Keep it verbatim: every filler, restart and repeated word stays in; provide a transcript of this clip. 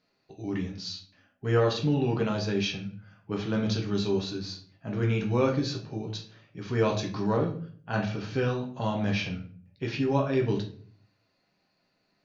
audience. We are a small organization with limited resources, and we need worker support if we are to grow and fulfill our mission. If you are able to